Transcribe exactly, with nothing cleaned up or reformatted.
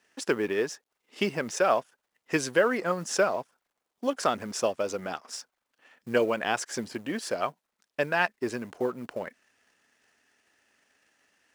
The first of it is, he himself, his very own self, looks on himself as a mouse. No one asks him to do so, and that is an important point.